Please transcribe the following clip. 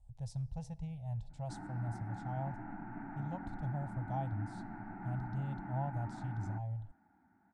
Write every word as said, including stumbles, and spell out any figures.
With the simplicity and trustfulness of a child, he looked to her for guidance, and did all that she desired.